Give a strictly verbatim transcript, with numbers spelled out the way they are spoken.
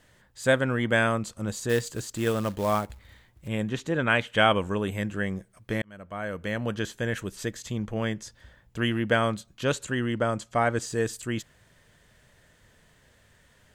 Seven rebounds, an assist, a steal, and a block, and just did a nice job of really hindering Bam Adebayo. Bam would just finish with sixteen points, three rebounds, just three rebounds, five assists, three